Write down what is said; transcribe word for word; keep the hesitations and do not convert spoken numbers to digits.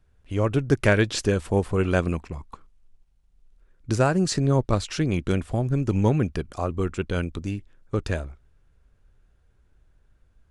He ordered the carriage, therefore, for eleven o'clock, desiring Signor Pastrini to inform him the moment that Albert returned to the hotel.